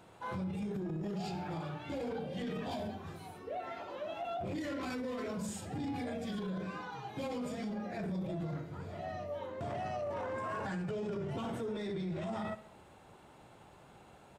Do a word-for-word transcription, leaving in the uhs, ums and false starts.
Continue to worship God. Don't give up. Hear my word. I'm speaking it to you. Don't you ever give up. And though the battle may be hard,